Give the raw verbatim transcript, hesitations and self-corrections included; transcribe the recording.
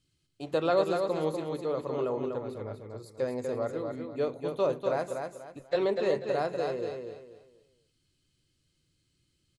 Interlagos es como un circuito de la Fórmula uno internacional, entonces queda en ese barrio. Yo justo detrás, literalmente detrás de...